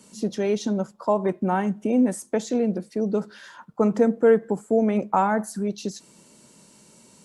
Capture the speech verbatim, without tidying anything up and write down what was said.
situation of COVID nineteen, especially in the field of contemporary performing arts, which is